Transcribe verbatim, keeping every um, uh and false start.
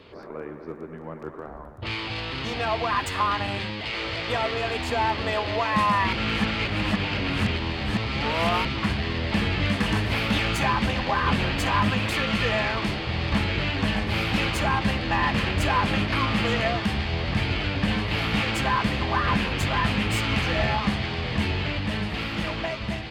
Slaves of the new underground. You know what, honey? You're really driving me wild. You drive me wild, you drive me crazy. You drive me mad, you drive me goofy. You drive me wild, you drive me crazy.